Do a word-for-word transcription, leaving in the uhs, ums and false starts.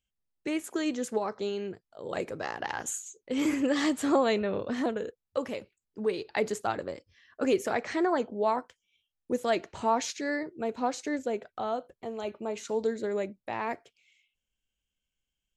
basically just walking like a badass. That's all I know how to. Okay, wait, I just thought of it. Okay, so I kind of like walk with like posture. My posture is like up and like my shoulders are like back.